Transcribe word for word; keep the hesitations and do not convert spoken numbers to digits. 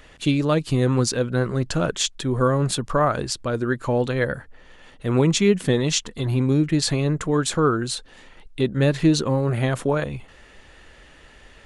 He, like him, was evidently touched, to her own surprise, by the recalled air, and when she had finished, and he moved his hand towards hers, it met his own halfway.